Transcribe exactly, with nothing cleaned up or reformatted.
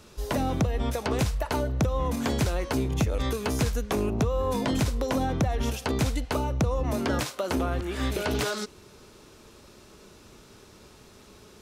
Об этом это о том, найти к черту весь этот дурдом. Что было дальше, что будет потом, она позвонит.